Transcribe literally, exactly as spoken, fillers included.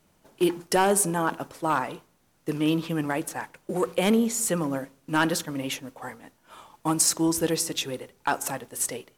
it does not apply the Maine Human Rights Act or any similar non-discrimination requirement on schools that are situated outside of the state.